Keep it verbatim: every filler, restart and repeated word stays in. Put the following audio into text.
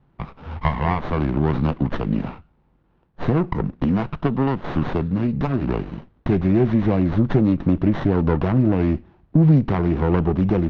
a hlásali rôzne učenia. Celkom inak to bolo v susednej Galilei. Keď Ježiš aj s učeníkmi prišiel do Galilei, uvítali ho, lebo videli